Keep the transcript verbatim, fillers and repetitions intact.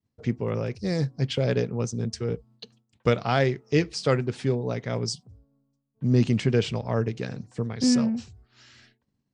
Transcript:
People are like, eh, I tried it and wasn't into it. But I, it started to feel like I was making traditional art again for myself. Mm.